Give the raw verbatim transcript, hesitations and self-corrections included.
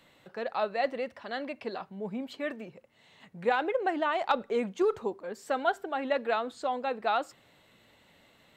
कर अवैध रेत खनन के खिलाफ मुहिम छेड़ दी है। ग्रामीण महिलाएं अब एकजुट होकर समस्त महिला ग्राम सौंगा विकास